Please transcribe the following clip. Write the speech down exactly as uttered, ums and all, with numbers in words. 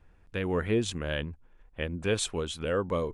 They were his men, and this was their boat.